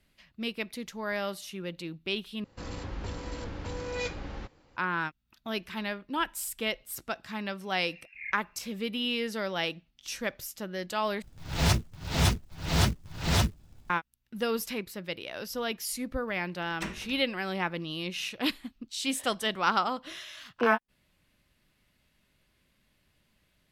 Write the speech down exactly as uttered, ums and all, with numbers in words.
makeup tutorials. She would do baking, um, like kind of not skits, but kind of like activities or like trips to the dollar, uh, those types of videos. So like super random. She didn't really have a niche. She still did well. Yeah. Uh,